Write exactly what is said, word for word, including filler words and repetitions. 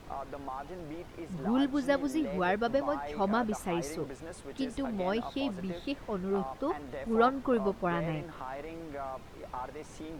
ভুল বুজাবুজি হোৱাৰ বাবে মই ক্ষমা বিচাৰিছোঁ, কিন্তু মই সেই বিশেষ অনুৰোধটো পূৰণ কৰিব পৰা নাই।